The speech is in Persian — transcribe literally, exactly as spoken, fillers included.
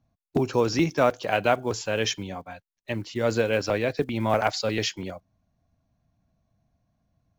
او توضیح داد که ادب گسترش می‌یابد، امتیاز رضایت بیمار افزایش می‌یابد.